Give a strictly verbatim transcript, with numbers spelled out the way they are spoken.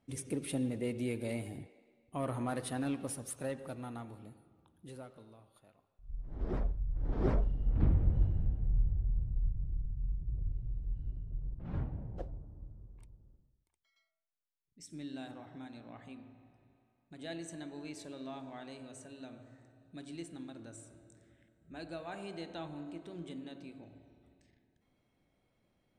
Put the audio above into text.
Description में दे दिए गए हैं और हमारे चैनल को सब्सक्राइब करना ना भूलें। जज़ाकल्लाहु खैरा। बिस्मिल्लाहिर्रहमानिर्रहीम। मजालिस नबवी सल्लल्लाहु अलैहि वसल्लम, मजलिस नंबर दस। मैं गवाही देता हूँ कि तुम जन्नती हो।